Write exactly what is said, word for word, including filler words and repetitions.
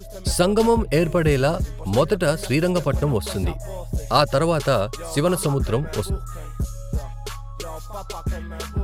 సంగమం ఏర్పడేలా మొదట శ్రీరంగపట్నం వస్తుంది. ఆ తర్వాత శివనసముద్రం వస్తుంది.